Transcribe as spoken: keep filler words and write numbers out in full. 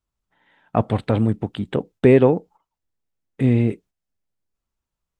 aportas muy poquito, pero eh,